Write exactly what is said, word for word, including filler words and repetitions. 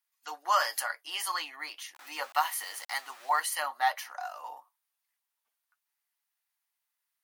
The woods are easily reached via buses and the Warsaw Metro.